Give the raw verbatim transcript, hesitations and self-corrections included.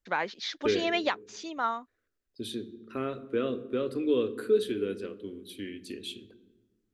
是吧？是不是因为氧对对对，气吗？就是它不要不要通过科学的角度去解释的。